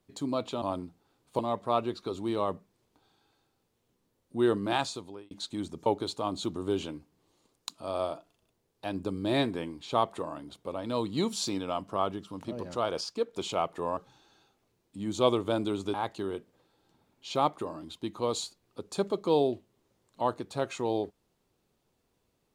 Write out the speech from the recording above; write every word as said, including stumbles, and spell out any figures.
too much on on our projects because we are we are massively, excuse the focused on supervision uh, and demanding shop drawings. But I know you've seen it on projects when people oh, yeah. try to skip the shop drawer, use other vendors that accurate shop drawings, because a typical architectural